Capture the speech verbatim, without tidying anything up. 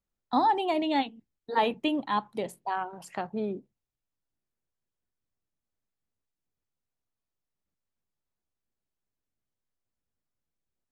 อ๋อนี่ไงนี่ไง Lighting Up the Stars ค่ะพี่